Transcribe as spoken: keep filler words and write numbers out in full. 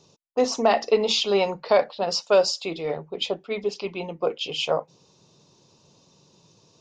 This met initially in Kirchner's first studio, which had previously been a butcher's shop.